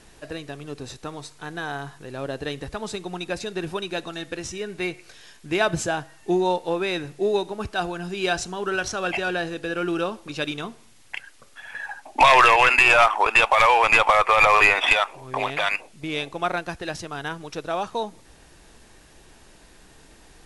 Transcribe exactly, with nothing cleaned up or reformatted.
treinta minutos, estamos a nada de la hora treinta. Estamos en comunicación telefónica con el presidente de ABSA, Hugo Obed. Hugo, ¿cómo estás? Buenos días. Mauro Larzábal te habla desde Pedroluro, Villarino. Mauro, buen día. Buen día para vos, buen día para toda la audiencia. Muy ¿Cómo bien. están? Bien, ¿cómo arrancaste la semana? ¿Mucho trabajo?